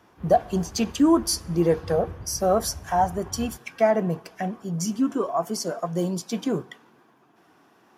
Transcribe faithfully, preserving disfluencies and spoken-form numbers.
The Institute's Director serves as the Chief Academic and Executive Officer of the Institute.